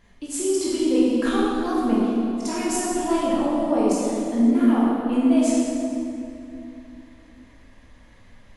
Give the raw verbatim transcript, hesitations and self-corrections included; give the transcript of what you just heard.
It seems to be that you can't love me, that I am so plain always, and now, in this,